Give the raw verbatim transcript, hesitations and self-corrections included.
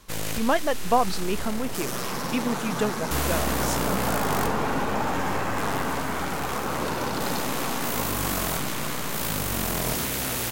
You might let Bobs and me come with you, even if you don't want the girls.